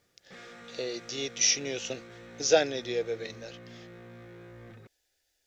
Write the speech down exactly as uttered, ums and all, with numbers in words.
e, diye düşünüyorsun zannediyor ebeveynler.